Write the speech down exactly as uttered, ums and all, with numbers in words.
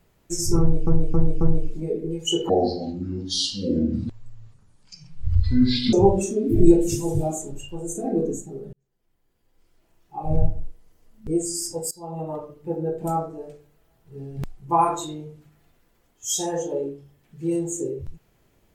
No niech, niech, niech, niech nie, nie przekażą mnie słowo. To byśmy mieli jakiś obraz na przykład ze Starego Testamentu. Ale Jezus odsłania nam pewne prawdy bardziej, szerzej, więcej.